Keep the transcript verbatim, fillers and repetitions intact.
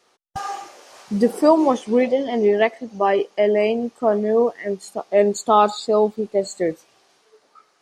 The film was written and directed by Alain Corneau and stars Sylvie Testud.